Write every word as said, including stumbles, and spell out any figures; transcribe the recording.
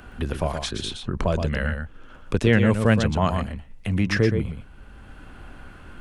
to the foxes, replied the mayor, but they are no friends of mine, and betrayed me.